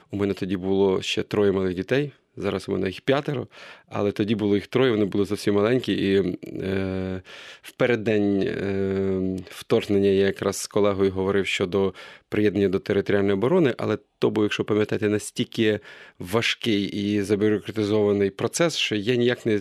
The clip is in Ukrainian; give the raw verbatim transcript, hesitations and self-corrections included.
У мене тоді було ще троє малих дітей, зараз у мене їх п'ятеро, але тоді було їх троє, вони були зовсім маленькі. І е, в переддень е, вторгнення я якраз з колегою говорив щодо приєднання до територіальної оборони, але то був, якщо пам'ятаєте, настільки важкий і забюрократизований процес, що я ніяк не